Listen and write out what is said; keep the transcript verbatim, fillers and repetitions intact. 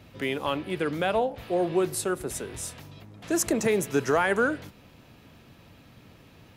on either metal or wood surfaces. This contains the driver,